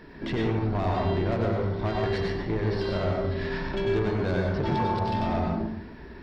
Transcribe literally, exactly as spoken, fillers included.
Team, while the other project is uh, doing the typical uh,